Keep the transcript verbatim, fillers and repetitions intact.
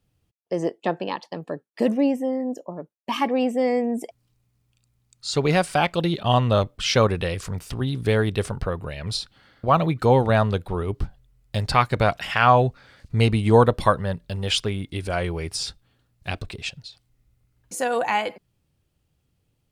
Is it jumping out to them for good reasons or bad reasons? So we have faculty on the show today from three very different programs. Why don't we go around the group and talk about how maybe your department initially evaluates applications? So at